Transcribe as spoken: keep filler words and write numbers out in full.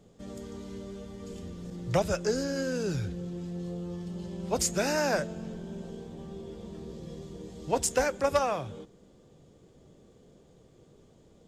Brother, uh, what's that? What's that, brother?